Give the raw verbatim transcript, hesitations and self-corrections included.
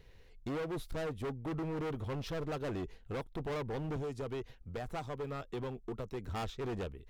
এ অবস্থায় যোগ্য ডুমুরের ঘনসার লাগালে রক্ত পড়া বন্ধ হয়ে যাবে, ব্যথা হবে না এবং ওটাতে ঘা সেরে যাবে।